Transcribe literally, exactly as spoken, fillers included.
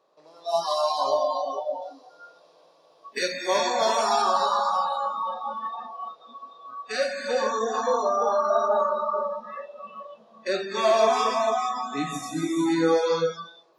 اقرأ باسم